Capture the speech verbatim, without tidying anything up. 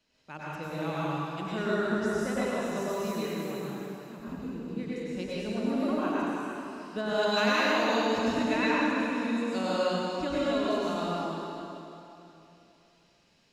Battlefield, and her step was so serious. Here, just take it away. The guy, the guy.